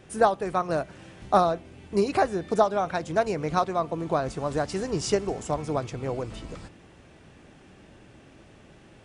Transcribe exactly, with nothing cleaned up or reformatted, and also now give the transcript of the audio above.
知道对方的，呃，你一开始不知道对方开局，那你也没看到对方工兵过来的情况之下，其实你先裸双是完全没有问题的。